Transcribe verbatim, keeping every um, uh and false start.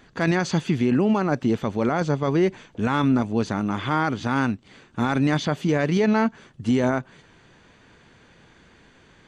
Ka ny asa fivelomana dia efa voalaza fa hoe lamina voazanahary zany. Ary ny asa fihariana dia